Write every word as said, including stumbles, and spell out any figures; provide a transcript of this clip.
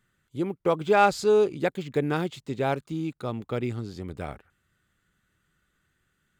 یِم ٹوگجہ آسہٕ یکشگناہٕچ تجارتی کٲم کٲری ہنٛز ذمہٕ دار۔